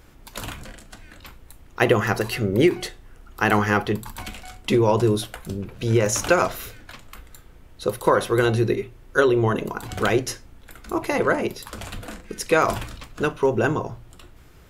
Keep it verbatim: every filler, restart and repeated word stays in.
I don't have to commute. I don't have to do all those B S stuff. So of course we're gonna do the early morning one, right? Okay, right. Let's go. No problemo.